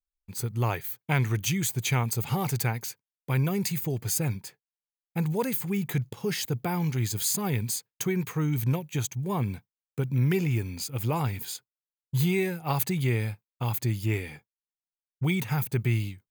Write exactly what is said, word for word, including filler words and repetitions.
at life and reduce the chance of heart attacks by ninety-four percent. And what if we could push the boundaries of science to improve not just one, but millions of lives? Year after year after year. We'd have to be